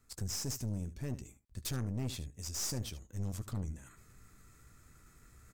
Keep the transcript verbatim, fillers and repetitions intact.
is consistently impending, determination is essential in overcoming them.